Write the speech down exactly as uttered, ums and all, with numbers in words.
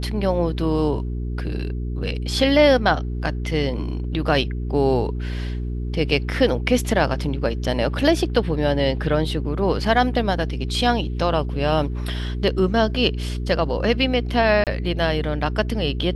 같은 경우도 그 왜 실내 음악 같은 류가 있고 되게 큰 오케스트라 같은 류가 있잖아요. 클래식도 보면은 그런 식으로 사람들마다 되게 취향이 있더라고요. 근데 음악이 제가 뭐 헤비메탈이나 이런 락 같은 거 얘기했